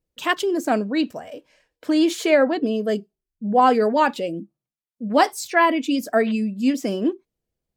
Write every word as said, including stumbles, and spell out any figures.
catching this on replay, please share with me, like, while you're watching, what strategies are you using